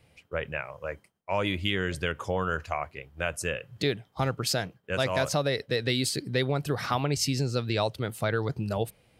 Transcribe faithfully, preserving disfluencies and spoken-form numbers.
right now. Like all you hear is their corner talking. That's it, dude. one hundred percent. That's like that's how they, they they used to. They went through how many seasons of The Ultimate Fighter with no